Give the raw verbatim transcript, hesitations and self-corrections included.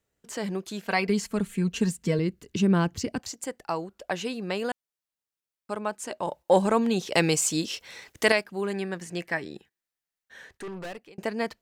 chce hnutí Fridays for Future sdělit, že má třicet tři aut a že jí mailem informace o ohromných emisích, které kvůli nim vznikají. Thunberg internet